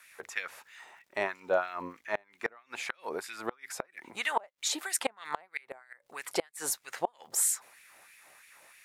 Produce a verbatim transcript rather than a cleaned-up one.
for Tiff and um, and get her on the show. This is really exciting. You know what? She first came on my radar with Dances with Wolves.